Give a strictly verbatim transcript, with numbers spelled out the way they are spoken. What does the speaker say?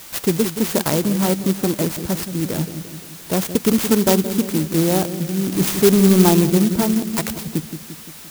Stilistische Eigenheiten von Elspas Lieder. Das beginnt schon beim Titel, der, wie ich schön meine Wimpern, Aktivität